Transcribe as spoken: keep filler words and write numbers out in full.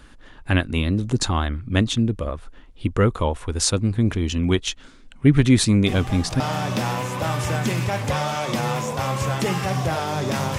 and at the end of the time mentioned above, he broke off with a sudden conclusion which, reproducing the opening statement,